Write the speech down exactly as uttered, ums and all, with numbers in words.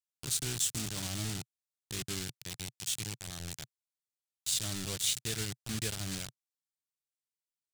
뜻을 순종하는 저희들 되게 해주시기를 바랍니다. 시간도 시대를 분별하느라